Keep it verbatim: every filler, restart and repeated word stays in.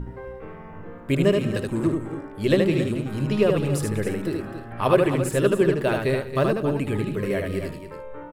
பின்னர் இந்த குழு இலங்கையையும் இந்தியாவையும் சென்றடைந்து அவர்களின் செலவுகளுக்காக பல போட்டிகளில் விளையாடியது.